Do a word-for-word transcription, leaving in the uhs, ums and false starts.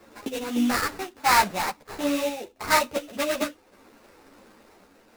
You know, massive project to help deliver